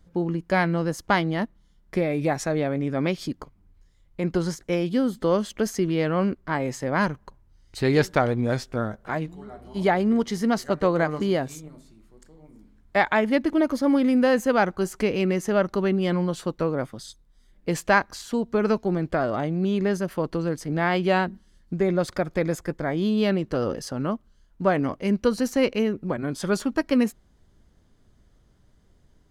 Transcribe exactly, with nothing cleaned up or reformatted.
republicano de España que ya se había venido a México. Entonces ellos dos recibieron a ese barco. Sí, ella está, venía hasta... Hay, y hay muchísimas fotografías. Eh, fíjate que una cosa muy linda de ese barco es que en ese barco venían unos fotógrafos. Está súper documentado. Hay miles de fotos del Sinaya, de los carteles que traían y todo eso, ¿no? Bueno, entonces, eh, eh, bueno, resulta que en este